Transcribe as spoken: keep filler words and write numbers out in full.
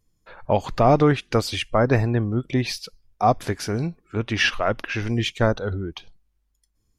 Auch dadurch, dass sich beide Hände möglichst abwechseln, wird die Schreibgeschwindigkeit erhöht.